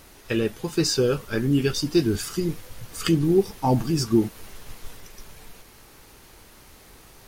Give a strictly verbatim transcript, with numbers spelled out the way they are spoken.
Elle est professeure à l'université de Fribourg-en-Brisgau.